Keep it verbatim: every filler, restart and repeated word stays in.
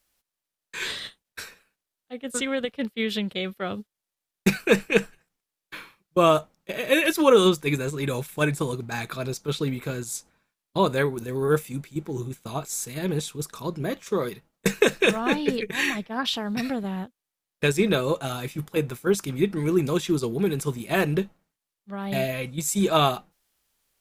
I can see where the confusion came from. But it's one of those things that's, you know, funny to look back on, especially because, oh, there there were a few people who thought Samus was called Metroid. Right. Oh my gosh, I remember that. Because, you know, uh, if you played the first game, you didn't really know she was a woman until the end. Right. And you see, uh,